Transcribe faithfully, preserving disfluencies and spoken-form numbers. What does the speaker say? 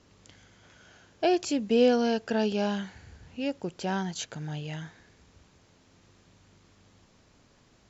эти белые края, якутяночка моя.